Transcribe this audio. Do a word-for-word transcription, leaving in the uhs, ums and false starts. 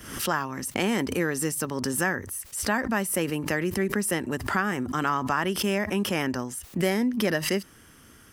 flowers, and irresistible desserts. Start by saving thirty-three percent with Prime on all body care and candles. Then get a fifty